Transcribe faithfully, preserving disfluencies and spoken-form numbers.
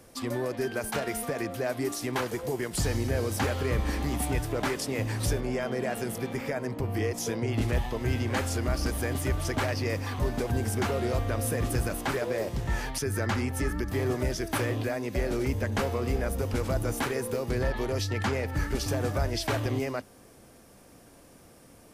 Wiecznie młody dla starych, stary dla wiecznie młodych. Mówią, przeminęło z wiatrem, nic nie trwa wiecznie. Przemijamy razem z wydychanym powietrzem. Milimetr po milimetrze masz esencję w przekazie. Buntownik z wyboru, oddam serce za sprawę. Przez ambicje zbyt wielu mierzy w cel, dla niewielu i tak powoli nas doprowadza stres. Do wylewu rośnie gniew, rozczarowanie światem nie ma.